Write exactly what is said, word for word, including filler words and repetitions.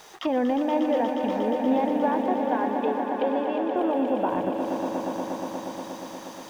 Che non è meglio la tivù, mi è arrivata tardi e l'evento longobardo.